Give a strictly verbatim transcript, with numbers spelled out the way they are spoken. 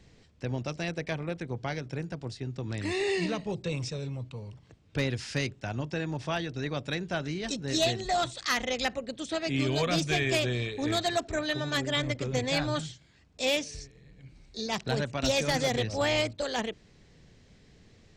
te montaste en este carro eléctrico, paga el treinta por ciento menos. ¿Y la potencia del motor? Perfecta, no tenemos fallo, te digo, a treinta días. ¿Y de, quién de, los arregla? Porque tú sabes que uno dice de, que de, uno de los problemas más grandes que tenemos es las, las piezas de repuesto, las